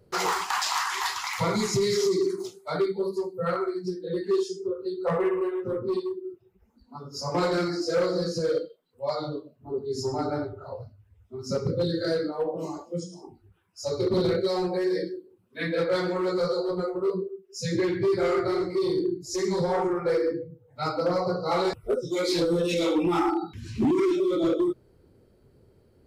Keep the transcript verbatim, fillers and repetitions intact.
పని చేసి పని కోసం ప్రారంభించే డెడికేషన్ తోటి కమిట్మెంట్ తోటి మన సమాజానికి సేవ చేసే వాళ్ళు మనకి సమాజానికి కావాలి. మన సత్తుపల్లి గారి నవ్వడం అదృష్టం. సత్తుపల్లి ఎట్లా ఉండేది, నేను డెబ్బై మూడులో చదువుకున్నప్పుడు సింగిల్ టీ రావడానికి సింగ్ హోటల్ ఉండేది. దాని తర్వాత కాలేజ్ ప్రతిపక్ష ఎమ్మెల్యేగా ఉన్న